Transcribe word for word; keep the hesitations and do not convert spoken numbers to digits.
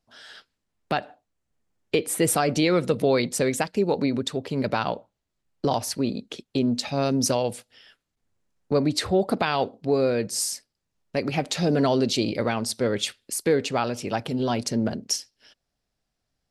But it's this idea of the void. So exactly what we were talking about last week in terms of when we talk about words, like we have terminology around spiritu- spirituality, like enlightenment.